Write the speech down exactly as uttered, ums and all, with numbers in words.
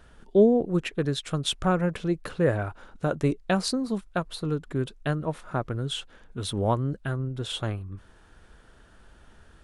or which it is transparently clear that the essence of absolute good and of happiness is one and the same.